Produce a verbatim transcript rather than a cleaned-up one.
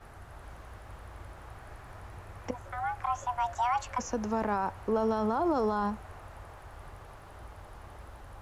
Ты самая красивая девочка со двора, ла-ла-ла-ла-ла.